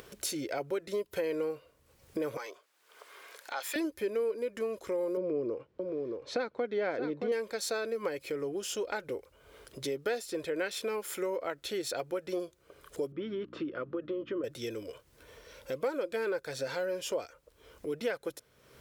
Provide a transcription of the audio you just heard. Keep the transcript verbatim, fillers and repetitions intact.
ti abɔdin pɛn no ne hwan. Afempinu ne dunkron no mu no. Sa akɔde a ne din ankasa ne Michael Owusu Ado, J Best International Flow Artist abɔdin for B E T abɔdin dwumadie no mu. Eba no Ghana Kasahare nso a odi akot